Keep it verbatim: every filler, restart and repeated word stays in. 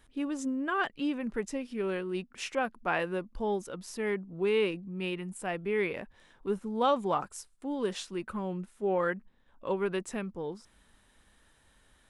He was not even particularly struck by the Pole's absurd wig made in Siberia, with love locks foolishly combed forward over the temples.